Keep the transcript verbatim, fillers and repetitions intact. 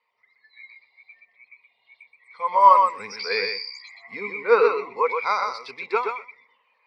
Come on, Brinkley. You know what has to be done.